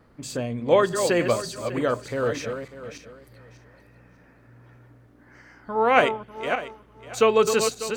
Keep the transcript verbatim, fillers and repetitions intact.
saying, Lord, save us, uh, we are perishing. Right, yeah. So let's just